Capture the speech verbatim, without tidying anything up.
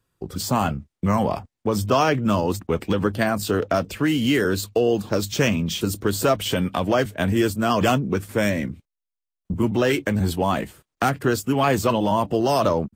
son, Noah, was diagnosed with liver cancer at three years old has changed his perception of life, and he is now done with fame. Bublé and his wife, actress Luisa Lopallato,